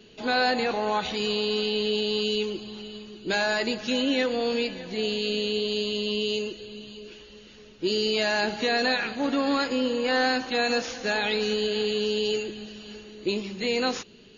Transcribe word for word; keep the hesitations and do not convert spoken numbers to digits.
الرحمن الرحيم مالك يوم الدين إياك نعبد وإياك نستعين اهدنا